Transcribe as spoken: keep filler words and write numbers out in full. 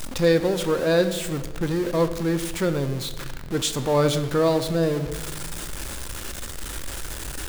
tables were edged with pretty oak leaf trimmings, which the boys and girls made.